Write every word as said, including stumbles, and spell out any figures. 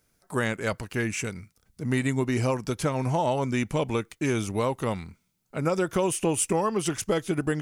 grant application. The meeting will be held at the town hall and the public is welcome. Another coastal storm is expected to bring